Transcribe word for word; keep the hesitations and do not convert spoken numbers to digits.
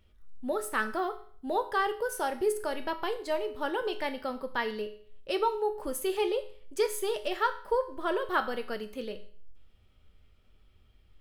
ମୋ ସାଙ୍ଗ ମୋ କାର୍‌କୁ ସର୍ଭିସ୍ କରିବା ପାଇଁ ଜଣେ ଭଲ ମେକାନିକଙ୍କୁ ପାଇଲେ ଏବଂ ମୁଁ ଖୁସି ହେଲି ଯେ ସେ ଏହା ଖୁବ୍ ଭଲ ଭାବରେ କରିଥିଲେ।